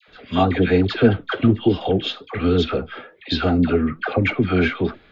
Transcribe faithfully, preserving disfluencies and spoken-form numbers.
Margherita Knuppelholz-Röser is under controversial